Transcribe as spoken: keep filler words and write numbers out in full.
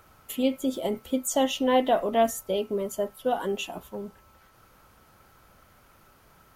Empfiehlt sich ein Pizzaschneider oder Steakmesser zur Anschaffung?